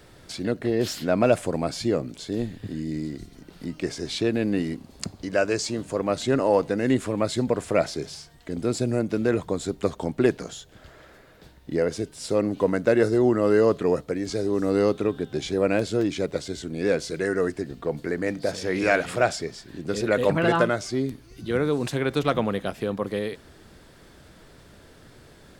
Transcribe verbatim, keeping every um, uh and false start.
Sino que es la mala formación, ¿sí? Y, y que se llenen y, y la desinformación o tener información por frases, que entonces no entender los conceptos completos. Y a veces son comentarios de uno o de otro o experiencias de uno o de otro que te llevan a eso y ya te haces una idea. El cerebro, viste, que complementa sí. seguida las frases. Y entonces eh, la completan verdad. así. Yo creo que un secreto es la comunicación, porque